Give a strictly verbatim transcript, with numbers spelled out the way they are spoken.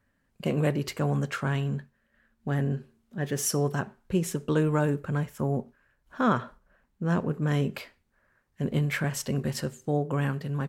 getting ready to go on the train, when I just saw that piece of blue rope and I thought, huh, that would make an interesting bit of foreground in my